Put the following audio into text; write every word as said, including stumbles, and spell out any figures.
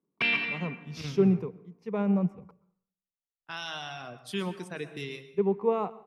まあ、多分一緒にと、うんうん、一番なんつうのか。ああ、注目されて。で、僕は